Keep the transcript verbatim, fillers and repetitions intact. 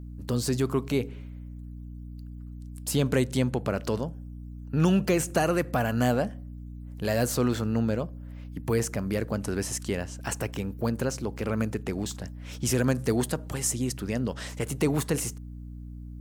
Entonces yo creo que siempre hay tiempo para todo. Nunca es tarde para nada. La edad solo es un número y puedes cambiar cuantas veces quieras hasta que encuentras lo que realmente te gusta. Y si realmente te gusta, puedes seguir estudiando. Si a ti te gusta el sistema